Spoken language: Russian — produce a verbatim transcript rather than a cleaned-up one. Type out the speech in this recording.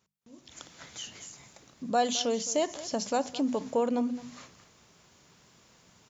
большой сет со сладким попкорном